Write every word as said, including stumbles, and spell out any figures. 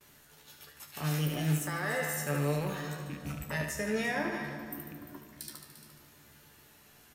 on the inside, so that's in there.